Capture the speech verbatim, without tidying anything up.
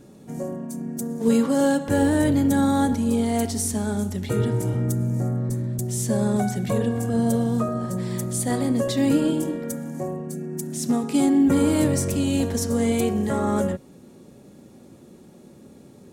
We were burning on the edge of something beautiful, something beautiful, selling a dream. Smoking mirrors keep us waiting on a